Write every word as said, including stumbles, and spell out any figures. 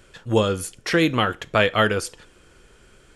was trademarked by artist